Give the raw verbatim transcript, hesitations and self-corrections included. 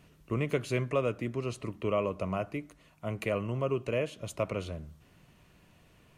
L'únic exemple de tipus estructural o temàtic en què el número tres està present.